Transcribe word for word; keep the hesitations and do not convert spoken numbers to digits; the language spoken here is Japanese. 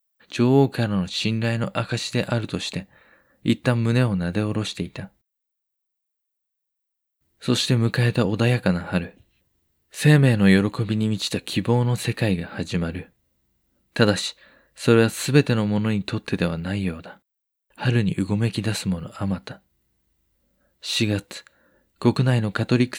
女王からの信頼の証であるとして、一旦胸をなで下ろしていた。そして迎えた穏やかな春。生命の喜びに満ちた希望の世界が始まる。ただし、それはすべてのものにとってではないようだ。春にうごめき出すものあまた。しがつ、国内のカトリック